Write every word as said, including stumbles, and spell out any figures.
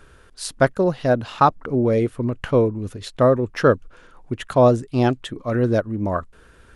Specklehead hopped away from a toad with a startled chirp, which caused Ant to utter that remark.